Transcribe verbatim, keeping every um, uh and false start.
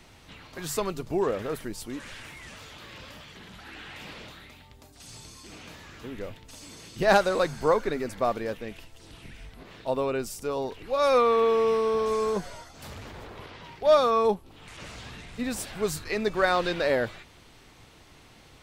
I just summoned Dabura. That was pretty sweet. Here we go. Yeah, they're like broken against Babidi, I think. Although it is still... Whoa! Whoa! He just was in the ground in the air.